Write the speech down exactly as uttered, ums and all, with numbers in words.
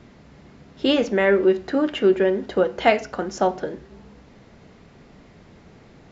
He is married with two children to a tax consultant.